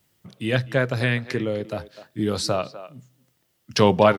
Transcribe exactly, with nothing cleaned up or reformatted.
iäkkäitä henkilöitä, jossa Joe Biden